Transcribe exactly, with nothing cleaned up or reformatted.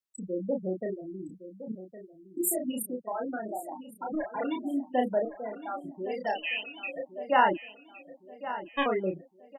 ದೊಡ್ಡ ಹೋಟೆಲ್ ಅಲ್ಲಿ ದೊಡ್ಡ ಹೋಟೆಲ್ ಅಲ್ಲಿ ಸರ್ವಿಸ್ಗೆ ಕಾಲ್ ಮಾಡಿದಾಗ ಅದು ಐದು ನಿಮಿಷದಲ್ಲಿ ಬರುತ್ತೆ ಅಂತ ಹೇಳಿದಾಗ ಒಳ್ಳೇದು